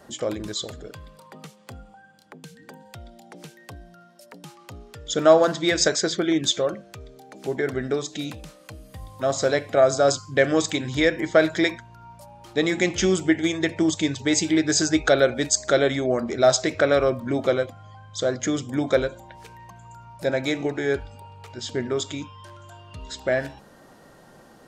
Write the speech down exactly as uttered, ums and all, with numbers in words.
installing the software. So now once we have successfully installed, go to your Windows key. Now select Trazda's demo skin. Here if I'll click, then you can choose between the two skins. Basically this is the color, which color you want, elastic color or blue color. So I'll choose blue color. Then again go to your this Windows key, expand.